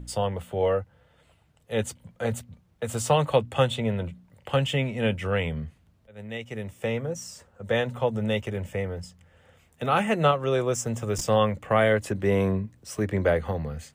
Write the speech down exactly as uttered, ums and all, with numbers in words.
song before. It's it's it's a song called Punching in the Punching in a Dream by The Naked and Famous, a band called The Naked and Famous. And I had not really listened to the song prior to being sleeping bag homeless.